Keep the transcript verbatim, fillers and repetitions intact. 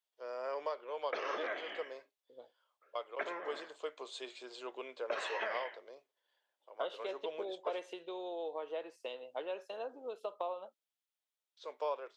Ah, o Magrão, o Magrão rendeu também. O Magrão depois ele foi pro Seis, que ele jogou no Internacional também. O Acho que é tipo muito parecido do Rogério Ceni. Rogério Ceni é do São Paulo, né? São Paulo, é do